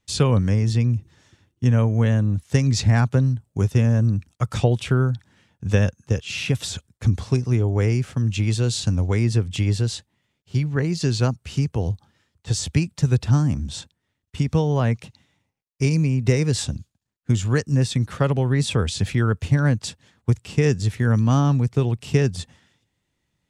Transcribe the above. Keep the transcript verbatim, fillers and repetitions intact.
so amazing, you know, when things happen within a culture that that shifts completely away from Jesus and the ways of Jesus. He raises up people to speak to the times. People like Amy Davison, who's written this incredible resource. If you're a parent with kids, if you're a mom with little kids,